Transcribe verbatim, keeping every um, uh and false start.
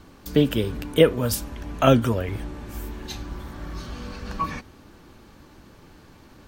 Speaking, it was ugly.